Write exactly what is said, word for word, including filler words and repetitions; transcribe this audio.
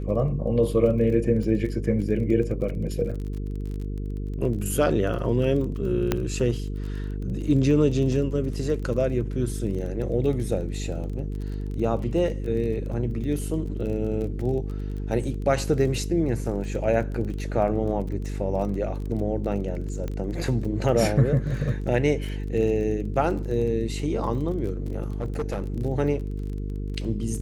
falan. Ondan sonra neyle temizleyecekse temizlerim, geri takarım mesela. Güzel ya. Onu hem şey incina cincina bitecek kadar yapıyorsun yani. O da güzel bir şey abi. Ya bir de e, hani biliyorsun e, bu hani ilk başta demiştim ya sana şu ayakkabı çıkarma muhabbeti falan diye, aklıma oradan geldi zaten bütün bunlar abi. Hani e, ben e, şeyi anlamıyorum ya hakikaten. Bu hani biz